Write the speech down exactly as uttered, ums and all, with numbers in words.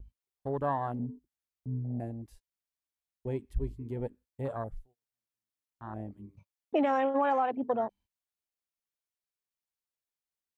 hold on and wait till we can give it hit our full time. And, you know, and what a lot of people don't